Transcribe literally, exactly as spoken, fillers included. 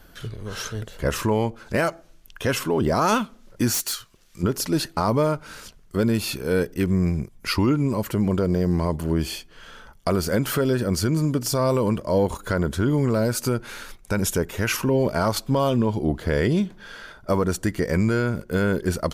Cashflow, ja, Cashflow, ja, ist nützlich, aber wenn ich äh, eben Schulden auf dem Unternehmen habe, wo ich alles endfällig an Zinsen bezahle und auch keine Tilgung leiste, dann ist der Cashflow erstmal noch okay, aber das dicke Ende äh, ist absolut